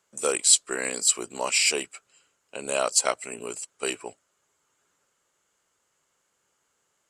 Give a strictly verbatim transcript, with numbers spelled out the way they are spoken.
that experience with my sheep, and now it's happening with people.